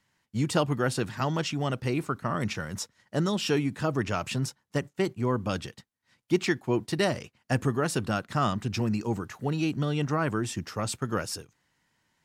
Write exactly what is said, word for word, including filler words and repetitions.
You tell Progressive how much you want to pay for car insurance, and they'll show you coverage options that fit your budget. Get your quote today at Progressive dot com to join the over twenty-eight million drivers who trust Progressive.